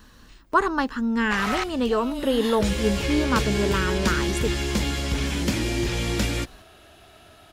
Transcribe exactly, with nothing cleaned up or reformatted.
ว่าทำไมพังงาไม่มีนายกรัฐมนตรีลงพื้นที่มาเป็นเวลาหลายสิบ